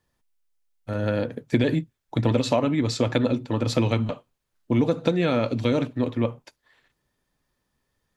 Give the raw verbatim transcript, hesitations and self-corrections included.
آه، ابتدائي كنت مدرسة عربي، بس بعد كده نقلت مدرسة لغات بقى، واللغة التانية اتغيرت من وقت لوقت.